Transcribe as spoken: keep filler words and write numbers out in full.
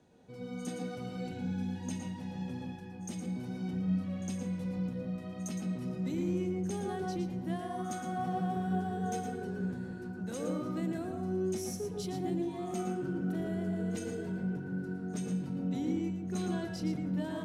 Piccola città dove non succede niente, piccola città